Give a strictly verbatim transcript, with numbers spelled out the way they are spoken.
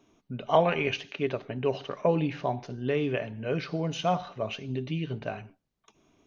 De allereerste keer dat mijn dochter olifanten, leeuwen en neushoorns zag, was in de dierentuin.